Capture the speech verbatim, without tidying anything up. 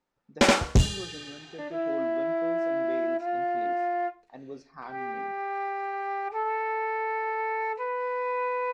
The hammer was invented to hold wimples and veils in place, and was handmade.